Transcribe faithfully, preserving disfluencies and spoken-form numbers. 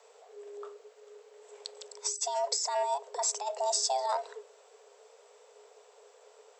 Симпсоны последний сезон.